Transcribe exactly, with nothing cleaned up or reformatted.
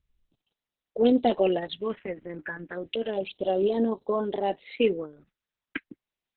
Cuenta con las voces del cantautor australiano Conrad Sewell.